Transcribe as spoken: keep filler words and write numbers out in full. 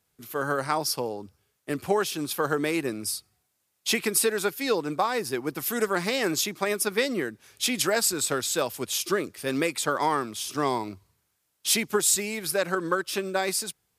for her household and portions for her maidens. She considers a field and buys it. With the fruit of her hands, she plants a vineyard. She dresses herself with strength and makes her arms strong. She perceives that her merchandise is